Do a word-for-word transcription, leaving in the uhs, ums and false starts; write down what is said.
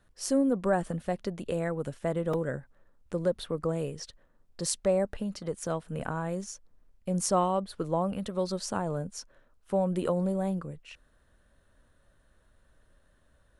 Soon the breath infected the air with a fetid odor. The lips were glazed. Despair painted itself in the eyes. In sobs, with long intervals of silence, formed the only language.